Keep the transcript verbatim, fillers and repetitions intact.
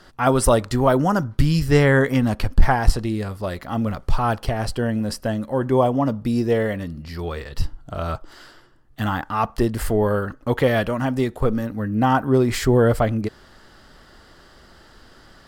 I was like, do I want to be there in a capacity of like, I'm going to podcast during this thing, or do I want to be there and enjoy it? Uh, and I opted for, okay, I don't have the equipment. We're not really sure if I can get